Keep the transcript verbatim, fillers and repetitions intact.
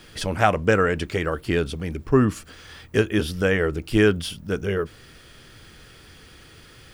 on how to better educate our kids. I mean, the proof is, is there. The kids that they're